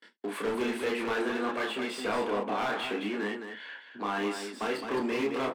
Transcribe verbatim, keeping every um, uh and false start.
O frango ele fede mais ali na parte inicial do abate ali, né? Mas mais pro meio pra,